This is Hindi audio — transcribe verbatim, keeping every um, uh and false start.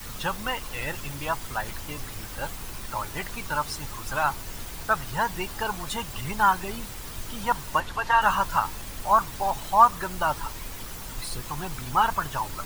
जब मैं एयर इंडिया फ्लाइट के भीतर टॉयलेट की तरफ से गुजरा तब यह देखकर मुझे घिन आ गई कि यह बचबचा रहा था और बहुत गंदा था। इससे तो मैं बीमार पड़ जाऊंगा।